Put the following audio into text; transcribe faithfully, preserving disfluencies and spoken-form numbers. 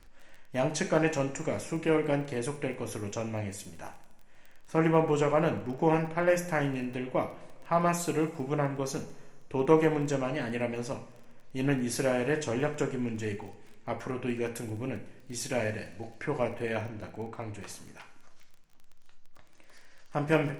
양측 간의 전투가 수개월간 계속될 것으로 전망했습니다. 설리번 보좌관은 무고한 팔레스타인인들과 하마스를 구분한 것은 도덕의 문제만이 아니라면서 이는 이스라엘의 전략적인 문제이고 앞으로도 이 같은 구분은 이스라엘의 목표가 돼야 한다고 강조했습니다. 한편